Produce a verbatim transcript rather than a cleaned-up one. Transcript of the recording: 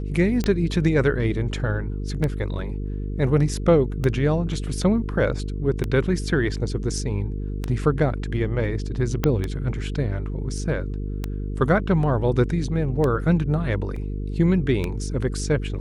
He gazed at each of the other eight in turn, significantly, and when he spoke, the geologist was so impressed with the deadly seriousness of the scene that he forgot to be amazed at his ability to understand what was said, forgot to marvel that these men were, undeniably, human beings of exceptional